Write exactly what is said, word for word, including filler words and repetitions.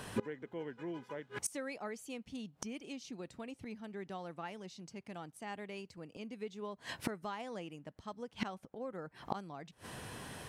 You break the COVID rules, right? Surrey R C M P did issue a twenty-three hundred dollar violation ticket on Saturday to an individual for violating the public health order on large